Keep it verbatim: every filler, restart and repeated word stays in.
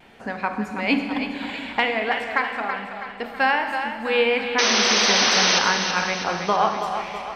It's never happened to me. Anyway, let's crack on. The first weird pregnancy symptom that I'm having a lot